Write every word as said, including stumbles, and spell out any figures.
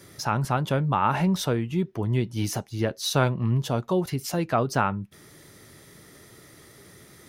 省省長馬興瑞於本月二十二日上午在高鐵西九站